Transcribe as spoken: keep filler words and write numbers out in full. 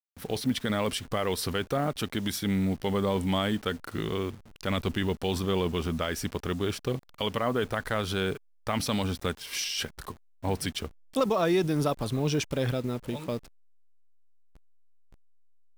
v osmičke najlepších párov sveta, čo keby si mu povedal v maji, tak uh, ťa na to pivo pozve, lebo že daj si, potrebuješ to. Ale pravda je taká, že tam sa môže stať všetko. Hocičo. Lebo aj jeden zápas môžeš prehrať napríklad.